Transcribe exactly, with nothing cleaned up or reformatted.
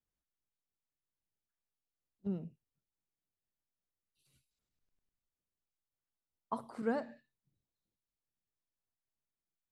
응. 아, 그래?